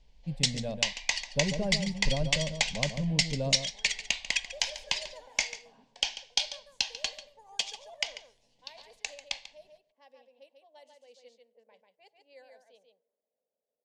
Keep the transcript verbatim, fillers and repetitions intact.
చెందిన కనికాజీ ప్రాంత మాతృమూర్తుల